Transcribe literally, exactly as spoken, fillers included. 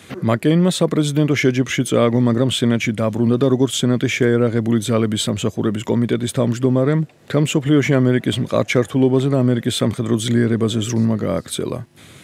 მაკეინმა საპრეზიდენტო შეჯიბრში წააგო, მაგრამ სენატში დაბრუნდა და როგორც სენატის შეერაღებული ძალების სამსახურების კომიტეტის თავმჯდომარემ, მთელ მსოფლიოში ამერიკის მყარ ჩართულობაზე და ამერიკის სამხედრო ძლიერებაზე ზრუნვა გააგრძელა.